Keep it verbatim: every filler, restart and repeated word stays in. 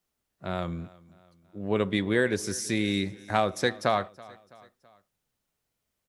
Um, what'll be weird is to see how TikTok